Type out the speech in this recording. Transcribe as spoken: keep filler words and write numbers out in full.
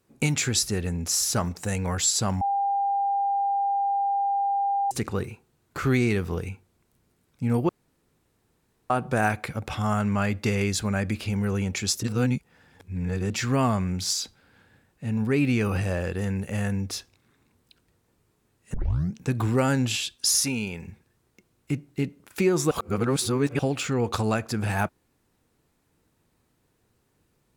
interested in something or some creatively. You know, what I thought back upon my days when I became really interested in learning the drums and Radiohead and, and and the grunge scene. It it feels like a cultural collective happening.